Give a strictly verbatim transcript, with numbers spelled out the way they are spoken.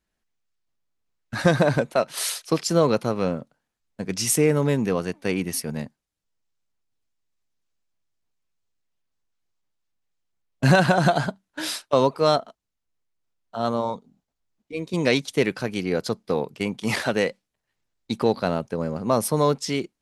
た、そっちの方が多分、なんか時勢の面では絶対いいですよね。まあ僕は、あの、現金が生きてる限りはちょっと現金派で行こうかなって思います。まあそのうち